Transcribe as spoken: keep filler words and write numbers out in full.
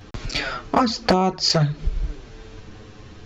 остаться